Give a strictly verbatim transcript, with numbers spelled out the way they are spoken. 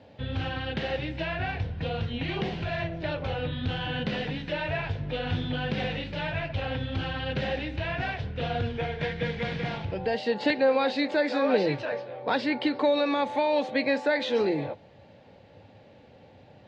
My daddy said I gun, you better run. My daddy said I gun, my daddy said I gun, my daddy said I gun. But that shit chick, then why she texting me? Why she keep calling my phone, speaking sexually?